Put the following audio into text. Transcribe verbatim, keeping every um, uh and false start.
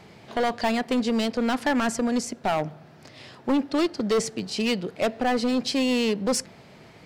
colocar em atendimento na farmácia municipal. O intuito desse pedido é para a gente buscar